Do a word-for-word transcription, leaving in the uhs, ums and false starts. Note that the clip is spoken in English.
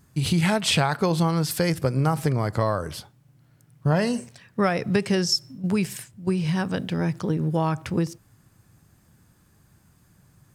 he had shackles on his faith, but nothing like ours, right? Right, because we've, we haven't directly walked with